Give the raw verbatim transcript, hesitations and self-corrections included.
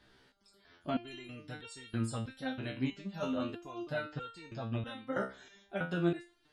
unveiling the decisions of the cabinet meeting held on the twelfth and thirteenth of November at the Ministry